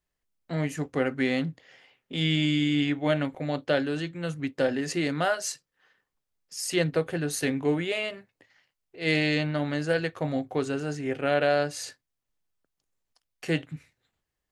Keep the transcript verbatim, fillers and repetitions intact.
Muy súper bien. Y bueno, como tal, los signos vitales y demás, siento que los tengo bien. Eh, no me sale como cosas así raras que